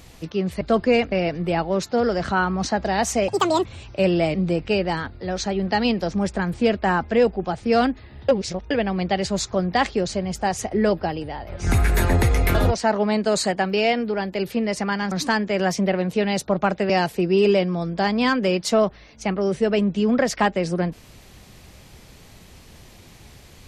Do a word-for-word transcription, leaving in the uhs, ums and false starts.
El quince toque eh, de agosto lo dejábamos atrás eh, y también el de queda. Los ayuntamientos muestran cierta preocupación. Vuelven a aumentar esos contagios en estas localidades. Otros argumentos eh, también durante el fin de semana constantes las intervenciones por parte de la civil en montaña. De hecho, se han producido veintiún rescates durante